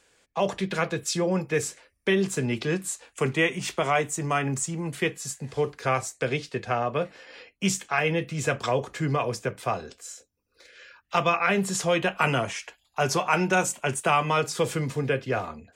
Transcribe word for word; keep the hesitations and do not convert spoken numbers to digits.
Auch die Tradition des Belzenickels, von der ich bereits in meinem siebenundvierzigsten Podcast berichtet habe, ist eine dieser Brauchtümer aus der Pfalz. Aber eins ist heute anders, also anders als damals vor fünfhundert Jahren.